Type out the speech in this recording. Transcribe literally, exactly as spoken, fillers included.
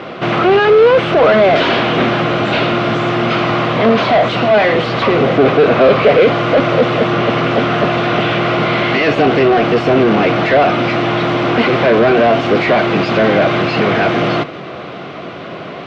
I'm on your forehead. And touch wires too. Okay. I have something like this under my truck. What if I run it out to the truck and start it up and see what happens?